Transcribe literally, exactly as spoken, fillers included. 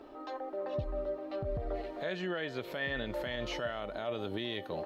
As you raise the fan and fan shroud out of the vehicle,